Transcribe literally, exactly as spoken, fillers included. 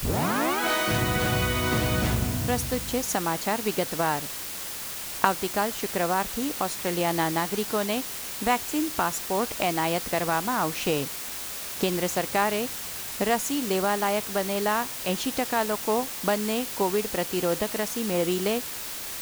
પ્રસ્તુત છે સમાચાર વિગતવાર. આવતીકાલ શુક્રવારથી ઓસ્ટ્રેલિયાના નાગરિકોને વેક્સિન પાસપોર્ટ એનાયત કરવામાં આવશે. કેન્દ્ર સરકારે રસી લેવા લાયક બનેલા એંશી ટકા લોકો બંને કોવિડ પ્રતિરોધક રસી મેળવી લે